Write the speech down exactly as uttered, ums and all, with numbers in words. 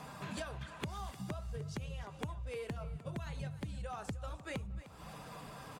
Yo, pump up the jam, pump it up while your feet are stumping.